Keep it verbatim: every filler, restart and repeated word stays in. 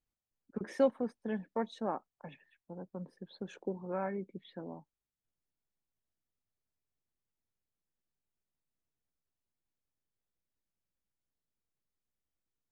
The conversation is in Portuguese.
Porque se ele fosse transporte, sei lá, às vezes pode acontecer pessoas escorregar e tipo, sei lá.